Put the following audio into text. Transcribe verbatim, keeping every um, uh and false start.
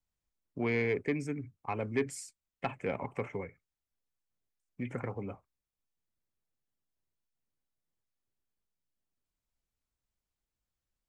وتنزل على بليتس تحت اكتر شويه. دي الفكره كلها.